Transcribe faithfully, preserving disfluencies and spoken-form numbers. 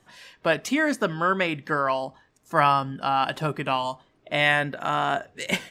But Tear is the mermaid girl from uh, a Tokyo Doll, and uh,